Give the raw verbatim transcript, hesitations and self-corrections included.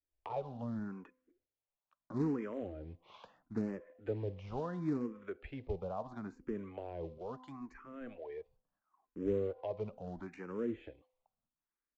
I learned early on that the majority of the people that I was going to spend my working time with were of an older generation.